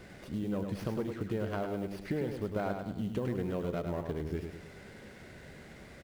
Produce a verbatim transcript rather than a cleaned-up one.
you know, to somebody who didn't have an experience with that, you don't even know that that market exists.